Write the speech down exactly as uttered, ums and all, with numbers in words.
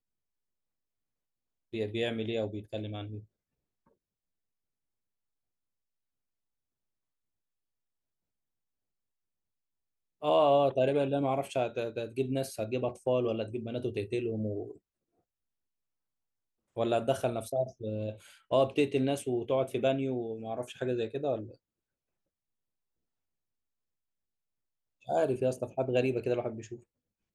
بي- بيعمل ايه او بيتكلم عن ايه؟ اه اه تقريبا، لا ما اعرفش، هت- هت- هتجيب ناس، هتجيب اطفال ولا تجيب بنات وتقتلهم و... ولا هتدخل نفسها في، اه بتقتل ناس وتقعد في بانيو وما اعرفش حاجه زي كده ولا؟ مش عارف يا اسطى، في حاجات غريبه كده الواحد بيشوف.